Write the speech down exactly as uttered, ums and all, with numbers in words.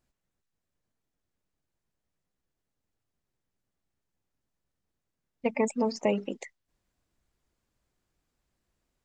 ¿De qué es los David?